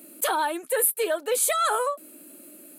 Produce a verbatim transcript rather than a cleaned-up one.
Time to steal the show!